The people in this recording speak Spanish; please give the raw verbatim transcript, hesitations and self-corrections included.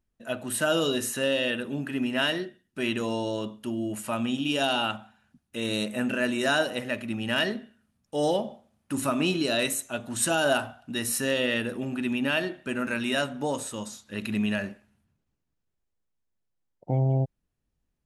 acusado de ser un criminal, pero tu familia eh, en realidad es la criminal, o tu familia es acusada de ser un criminal, pero en realidad vos sos el criminal.